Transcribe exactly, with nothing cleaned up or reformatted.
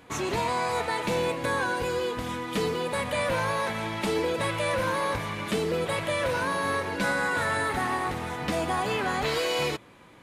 知れば一人君だけを君だけを君だけをまだ願いはいい